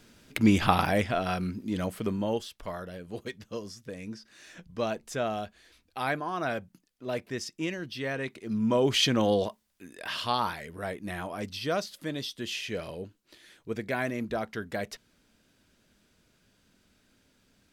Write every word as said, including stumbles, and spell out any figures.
me high. Um, you know, for the most part, I avoid those things. But uh, I'm on a like this energetic, emotional high right now. I just finished a show with a guy named Doctor Gaetano